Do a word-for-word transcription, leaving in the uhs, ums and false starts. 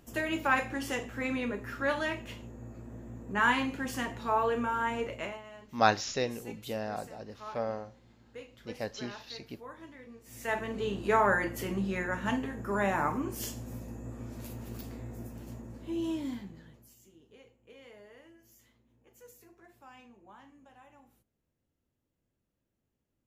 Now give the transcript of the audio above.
thirty-five percent premium acrylic, nine percent polyamide, and malsaine ou bien à des fins négatifs, ce qui four hundred seventy yards in here, one hundred grams. And let's see, it is, it's a super fine one, but I don't